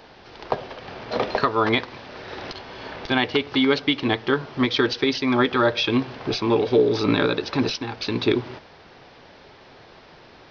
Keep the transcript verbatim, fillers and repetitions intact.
covering it. Then I take the U S B connector, make sure it's facing the right direction. There's some little holes in there that it kind of snaps into.